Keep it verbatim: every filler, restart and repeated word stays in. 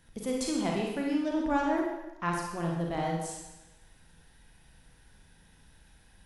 "Is it too heavy for you, little brother?" asked one of the beds.